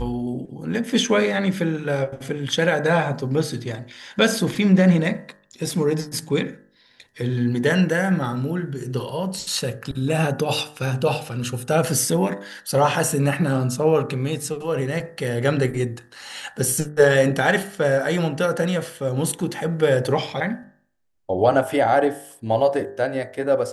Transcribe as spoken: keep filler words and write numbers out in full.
ولف شويه يعني في ال- في الشارع ده هتنبسط يعني. بس وفي ميدان هناك اسمه ريد سكوير. الميدان ده معمول بإضاءات شكلها تحفة تحفة. أنا شفتها في الصور بصراحة، حاسس إن إحنا هنصور كمية صور هناك جامدة جدا. بس آه، أنت عارف آه، أي منطقة تانية في موسكو تحب تروحها يعني؟ هو انا في عارف مناطق تانية كده، بس